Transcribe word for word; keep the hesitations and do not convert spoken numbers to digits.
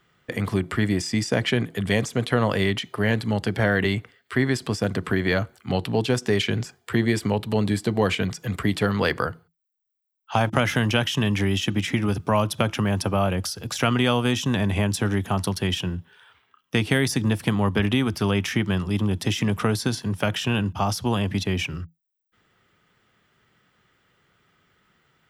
include previous C-section, advanced maternal age, grand multiparity, previous placenta previa, multiple gestations, previous multiple-induced abortions, and preterm labor. High-pressure injection injuries should be treated with broad-spectrum antibiotics, extremity elevation, and hand surgery consultation. They carry significant morbidity with delayed treatment, leading to tissue necrosis, infection, and possible amputation.